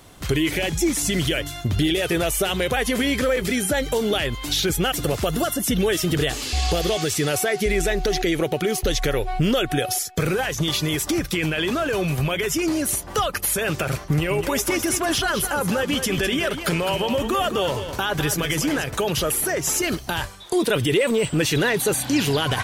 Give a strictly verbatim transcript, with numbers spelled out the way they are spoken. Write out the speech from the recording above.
Приходи с семьей! Билеты на самые пати выигрывай в Рязань онлайн с шестнадцатого по двадцать седьмое сентября. Подробности на сайте рязань точка европа плюс точка ру. ноль плюс. Праздничные скидки на линолеум в магазине «Сток-центр». Не упустите свой шанс обновить интерьер к Новому году. Адрес магазина — Комшоссе семь А. Утро в деревне начинается с Ижлада.